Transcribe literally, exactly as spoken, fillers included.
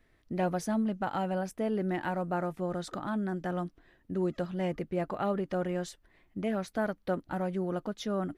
Dauva samlipa aavella stellime arobaroforosko annantalo, duito leetipiako auditorios, deho startto aro juulako tjoon